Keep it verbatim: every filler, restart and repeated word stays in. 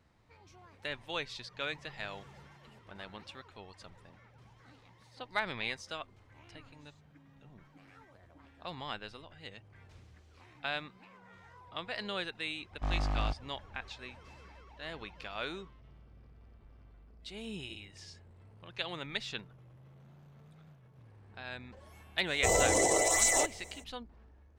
Their voice just going to hell when they want to record something. Stop ramming me and start taking the... Ooh. Oh my, there's a lot here. Um, I'm a bit annoyed that the, the police car's not actually... There we go. Jeez. I want to get on with the mission. Um, anyway, yeah, so... My voice, it keeps on